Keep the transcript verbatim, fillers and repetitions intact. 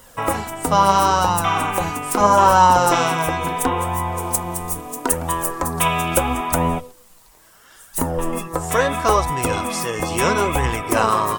Fa, fa. Friend calls me up, says you're not really gone.